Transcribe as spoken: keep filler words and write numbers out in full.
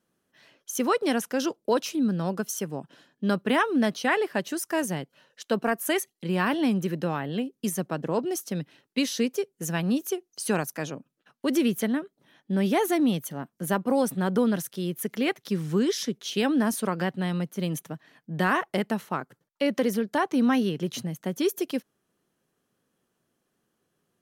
Сегодня расскажу очень много всего, но прямо вначале хочу сказать, что процесс реально индивидуальный, и за подробностями пишите, звоните, все расскажу. Удивительно, но я заметила, запрос на донорские яйцеклетки выше, чем на суррогатное материнство. Да, это факт. Это результаты и моей личной статистики.